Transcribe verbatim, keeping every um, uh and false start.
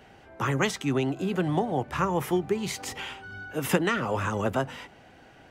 by rescuing even more powerful beasts. For now, however,